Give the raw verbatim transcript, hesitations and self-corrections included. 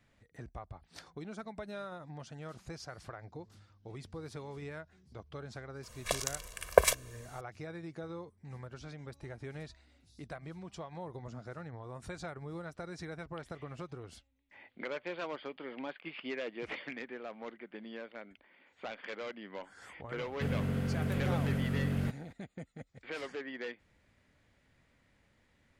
el Papa. Hoy nos acompaña Monseñor César Franco, obispo de Segovia, doctor en Sagrada Escritura, eh, a la que ha dedicado numerosas investigaciones y también mucho amor, como San Jerónimo. Don César, muy buenas tardes y gracias por estar con nosotros. Gracias a vosotros. Más quisiera yo tener el amor que tenía San, San Jerónimo. Bueno, pero bueno, se, se lo pediré. Se lo pediré.